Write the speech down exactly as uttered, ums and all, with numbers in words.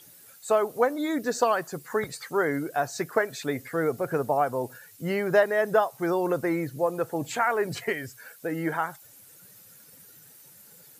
So when you decide to preach through, uh, sequentially through a book of the Bible, you then end up with all of these wonderful challenges that you have